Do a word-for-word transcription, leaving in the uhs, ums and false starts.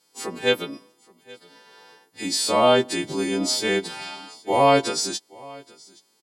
from heaven. He sighed deeply and said, "Why does this